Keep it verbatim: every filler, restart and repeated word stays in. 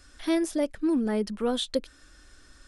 Hands like moonlight brushed the